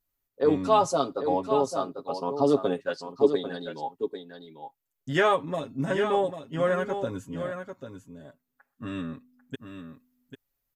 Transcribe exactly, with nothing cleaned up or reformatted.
え、お母さんとかお父さんとか、その家族の人たちも特に何も、特に何も。いや、まあ、何も言われなかったんですね。言われなかったんですね。うん。うん。